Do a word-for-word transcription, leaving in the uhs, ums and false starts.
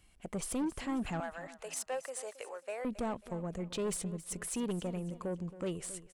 At the same time, however, they spoke as if it were very doubtful whether Jason would succeed in getting the golden fleece.